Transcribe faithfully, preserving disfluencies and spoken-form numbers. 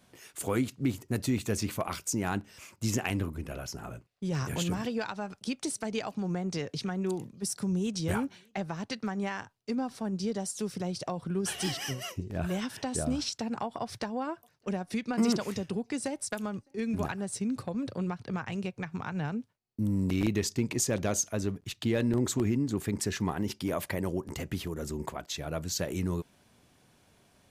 freue ich mich natürlich, dass ich vor achtzehn Jahren diesen Eindruck hinterlassen habe. Ja, ja und stimmt. Mario, aber gibt es bei dir auch Momente, ich meine, du bist Comedian, ja. erwartet man ja immer von dir, dass du vielleicht auch lustig bist. ja. Nervt das ja. nicht dann auch auf Dauer? Oder fühlt man sich hm. da unter Druck gesetzt, wenn man irgendwo ja. anders hinkommt und macht immer einen Gag nach dem anderen? Nee, das Ding ist ja das, also ich gehe ja nirgendwo hin, so fängt es ja schon mal an, ich gehe auf keine roten Teppiche oder so ein Quatsch, ja, da wirst du ja eh nur